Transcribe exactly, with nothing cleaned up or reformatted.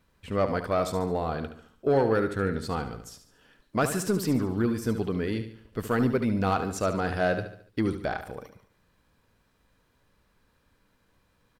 about my class online or where to turn in assignments. My system seemed really simple to me, but for anybody not inside my head, it was baffling.